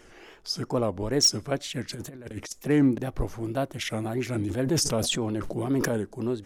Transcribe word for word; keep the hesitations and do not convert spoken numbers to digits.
să colaborezi, să faci cercetări extrem de aprofundate și analizi la nivel de stațiune cu oameni care cunosc